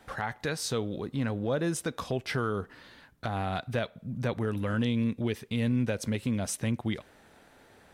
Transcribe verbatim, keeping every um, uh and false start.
practice. So, you know, what is the culture uh, that that we're learning within that's making us think we